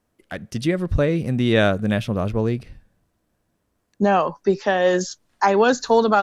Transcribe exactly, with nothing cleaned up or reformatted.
uh, did you ever play in the uh, the National Dodgeball League? No, because I was told about